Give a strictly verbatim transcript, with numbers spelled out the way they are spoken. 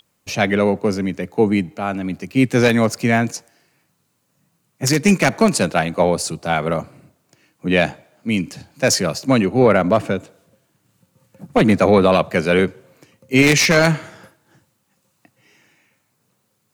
okozni, mint egy Covid, pláne mint egy kétezer-nyolc kilenc. Ezért inkább koncentráljunk a hosszú távra, ugye, mint teszi azt mondjuk Warren Buffett, vagy mint a Hold alapkezelő. És